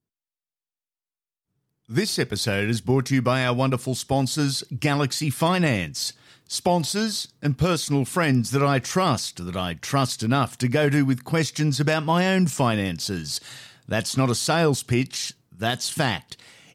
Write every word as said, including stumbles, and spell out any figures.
This episode is brought to you by our wonderful sponsors, Galaxy Finance. Sponsors and personal friends that I trust, that I trust enough to go to with questions about my own finances. That's not a sales pitch, that's fact.